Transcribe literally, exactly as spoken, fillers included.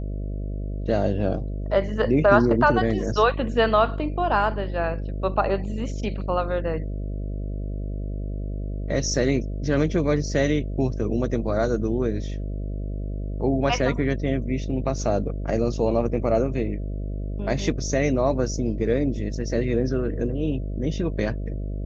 Já, já. É, deze- eu acho Enfim, é que tá muito na grande essa. dezoito, dezenove temporada já. Tipo, eu pa- eu desisti, pra falar a verdade. É série. Geralmente eu gosto de série curta, uma temporada, duas. Ou uma É, série que eu então, já tenha visto no passado. Aí lançou a nova temporada, eu vejo. Mas, uhum. tipo, série nova, assim, grande, essas séries grandes eu, eu nem, nem chego perto.